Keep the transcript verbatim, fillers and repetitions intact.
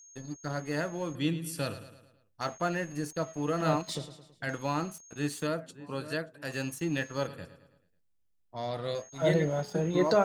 कहा गया है वो विंडसर्फ। आर्पानेट जिसका पूरा नाम advance research project agency network है। और ये, सर, ये तो